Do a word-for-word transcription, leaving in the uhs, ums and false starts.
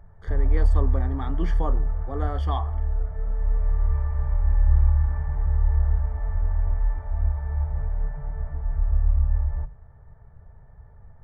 خارجيه صلبه، يعني ما عندوش فرو ولا شعر.